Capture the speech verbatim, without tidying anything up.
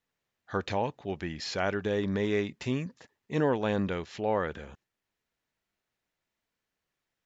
Her talk will be Saturday, May eighteenth in Orlando, Florida.